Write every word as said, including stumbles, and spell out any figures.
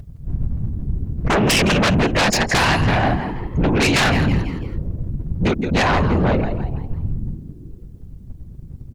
พรุ่งนี้มีวันหยุดราชการรู้หรือยังหยุดยาวด้วย